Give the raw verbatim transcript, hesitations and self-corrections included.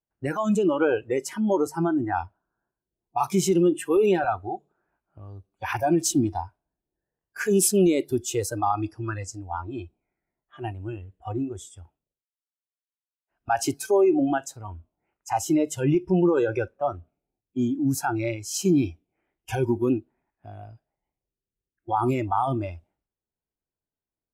내가 언제 너를 내 참모로 삼았느냐. 막기 싫으면 조용히 하라고 어, 야단을 칩니다. 큰 승리에 도취해서 마음이 교만해진 왕이 하나님을 버린 것이죠. 마치 트로이 목마처럼 자신의 전리품으로 여겼던 이 우상의 신이 결국은 어, 왕의 마음에